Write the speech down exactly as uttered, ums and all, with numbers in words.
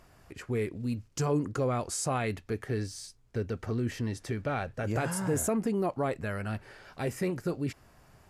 where we don't go outside because the, the pollution is too bad. That, yeah. That's, there's something not right there. And I, I think that we